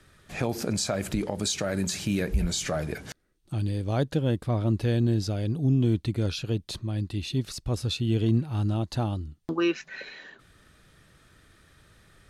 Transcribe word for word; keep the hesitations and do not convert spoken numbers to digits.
health and safety of Australians here in Australia. Eine weitere Quarantäne sei ein unnötiger Schritt, meint die Schiffspassagierin Anna Tan. We've